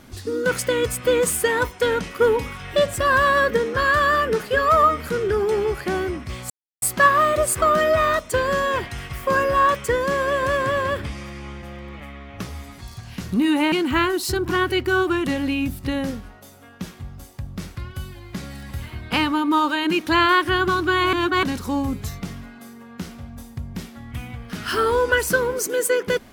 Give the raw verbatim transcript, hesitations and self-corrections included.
Nog steeds dezelfde kroeg, iets ouder maar nog jong genoeg. En Spijders voor later, voor later. Nu hij in huis en praat ik over de liefde. En we mogen niet klagen, want wij hebben het goed. Oh, maar soms mis ik de